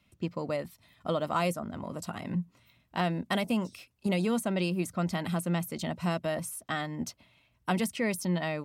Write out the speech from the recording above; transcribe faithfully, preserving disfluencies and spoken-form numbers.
people with a lot of eyes on them all the time. Um, and I think, you know, you're somebody whose content has a message and a purpose. And I'm just curious to know